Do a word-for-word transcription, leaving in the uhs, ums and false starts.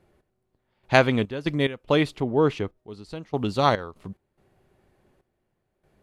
Having a designated place to worship was a central desire for